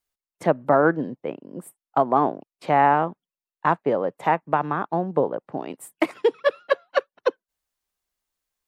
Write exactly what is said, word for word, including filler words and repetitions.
to burden things alone. Child, I feel attacked by my own bullet points.